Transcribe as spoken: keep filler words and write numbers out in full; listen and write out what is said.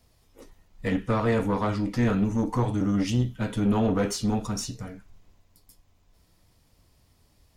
Elle paraît avoir ajouté un nouveau corps de logis attenant au bâtiment principal.